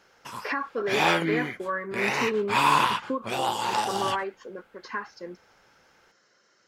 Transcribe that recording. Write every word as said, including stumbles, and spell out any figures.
Catholics, therefore, maintained the full rights of the Protestants.